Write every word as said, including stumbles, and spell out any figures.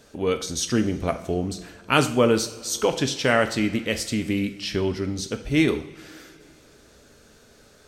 works and streaming platforms, as well as Scottish charity the S T V Children's Appeal.